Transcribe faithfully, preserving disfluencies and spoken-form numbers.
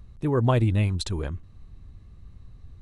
They were mighty names to him.